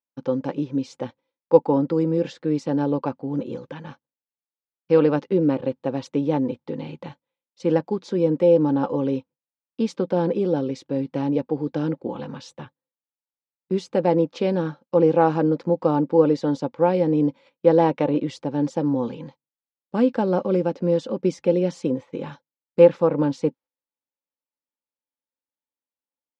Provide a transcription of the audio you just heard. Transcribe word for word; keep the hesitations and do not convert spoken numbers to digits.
Tonta ihmistä kokoontui myrskyisenä lokakuun iltana. He olivat ymmärrettävästi jännittyneitä, sillä kutsujen teemana oli istutaan illallispöytään ja puhutaan kuolemasta. Ystäväni Jenna oli raahannut mukaan puolisonsa Brianin ja lääkäriystävänsä Mollyn. Paikalla olivat myös opiskelija Cynthia. Performanssit